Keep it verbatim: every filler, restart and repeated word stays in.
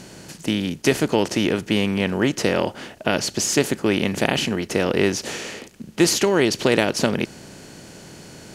the difficulty of being in retail, uh, specifically in fashion retail, is this story is played out so many